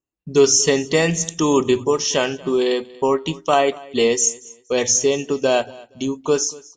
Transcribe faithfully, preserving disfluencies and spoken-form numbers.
Those sentenced to deportation to a fortified place were sent to the Ducos